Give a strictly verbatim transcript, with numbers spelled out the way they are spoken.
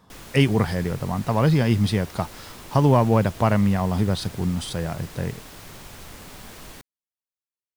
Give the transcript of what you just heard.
ei urheilijoita, vaan tavallisia ihmisiä, jotka haluaa voida paremmin ja olla hyvässä kunnossa ja ettei